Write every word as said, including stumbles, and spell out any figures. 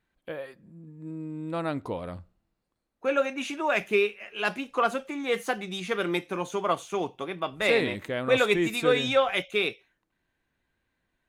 Eh, non ancora. Quello che dici tu è che la piccola sottigliezza ti dice per metterlo sopra o sotto, che va bene. Sì, che è quello che ti dico di... io è che